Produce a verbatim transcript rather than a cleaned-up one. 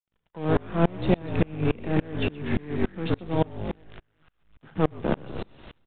or hijacking the energy for your personal purpose.